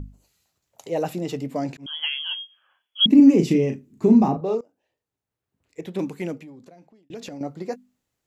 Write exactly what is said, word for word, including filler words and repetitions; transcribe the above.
e alla fine c'è tipo anche un... Invece con Bubble è tutto un pochino più tranquillo, c'è un'applicazione